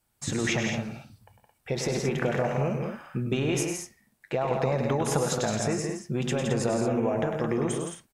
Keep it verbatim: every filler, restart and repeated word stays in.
Solution है। फिर से रिपीट कर रहा हूँ, बेस क्या होते हैं? दो substances which when dissolved in water produce